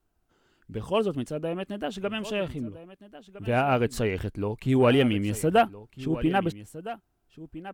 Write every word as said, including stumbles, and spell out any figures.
בכל זאת מצד האמת נדע שגם הם שייכים לו. והארץ שייכת לו כי הוא על ימים יסדה, שהוא פינה